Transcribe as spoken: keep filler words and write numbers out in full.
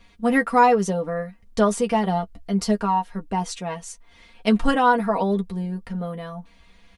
When her cry was over, Dulcie got up and took off her best dress and put on her old blue kimono.